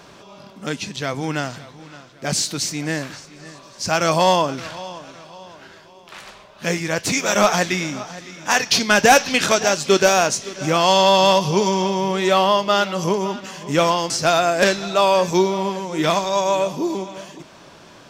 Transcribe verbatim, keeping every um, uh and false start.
اونایی که جوونن، دست و سینه، سر حال، غیرتی برا علی. هر کی مدد میخواد از دو دست، یا هو یا من هو یا سا الله یا هو